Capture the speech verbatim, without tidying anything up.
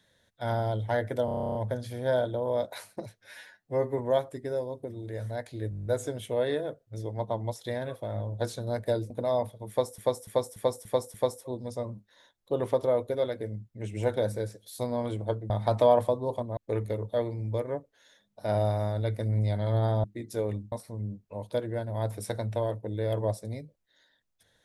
آآ الحاجة كده ما كانش فيها اللي هو باكل براحتي كده وباكل يعني أكل دسم شوية بالنسبة لمطعم مصري يعني، فما باحسش إن أنا أكلت. ممكن آه ف fast fast fast fast fast fast food مثلًا كل فترة أو كده، لكن مش بشكل أساسي، خصوصًا إن أنا مش باحب حتى باعرف أطبخ. أنا برجر أوي من برّه. آآ لكن يعني أنا بيتزا وال أصلًا مغترب يعني وقاعد في سكن تبع الكلية أربع سنين.